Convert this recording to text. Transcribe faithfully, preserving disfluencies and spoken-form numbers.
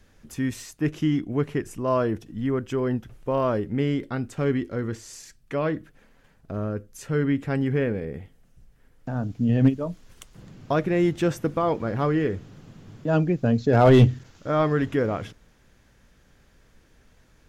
To Sticky Wickets Live, you are joined by me and Toby over Skype. Uh, Toby, can you hear me? And can you hear me, Dom? I can hear you just about, mate. How are you? Yeah, I'm good, thanks. Yeah, how are you? Uh, I'm really good, actually.